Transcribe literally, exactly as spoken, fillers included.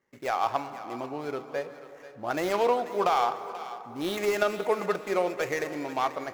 ಅಹಂ ನಿಮಗೂ ಇರುತ್ತೆ, ಮನೆಯವರೂ ಕೂಡ ನೀವೇನಂದ್ಕೊಂಡು ಬಿಡ್ತೀರೋ ಅಂತ ಹೇಳಿ ನಿಮ್ಮ ಮಾತನ್ನ